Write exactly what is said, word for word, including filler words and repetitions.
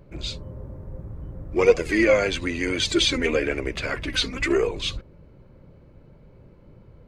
One of the V Is we use to simulate enemy tactics in the drills.